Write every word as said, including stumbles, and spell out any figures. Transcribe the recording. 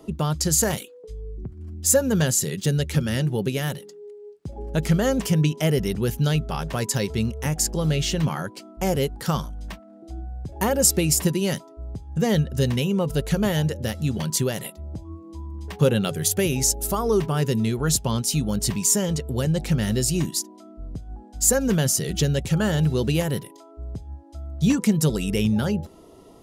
bot to say. Send the message and the command will be added. A command can be edited with Nightbot by typing exclamation mark edit com. Add a space to the end, then the name of the command that you want to edit. Put another space followed by the new response you want to be sent when the command is used. Send the message and the command will be edited. You can delete a Nightbot